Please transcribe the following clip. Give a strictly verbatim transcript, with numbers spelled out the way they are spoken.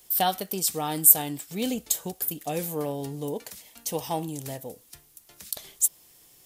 felt that these rhinestones really took the overall look to a whole new level.